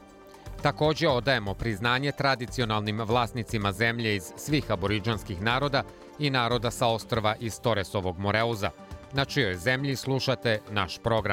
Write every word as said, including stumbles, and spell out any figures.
Takođe odajemo priznanje tradicionalnim vlasnicima zemlje iz svih aboridžanskih naroda i naroda sa ostrva iz Toresovog Moreuza, na čijoj zemlji slušate naš program.